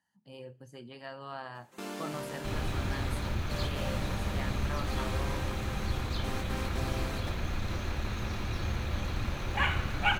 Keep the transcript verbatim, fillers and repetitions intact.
Eh, pues he llegado a conocer personas eh, pues, que han trabajado.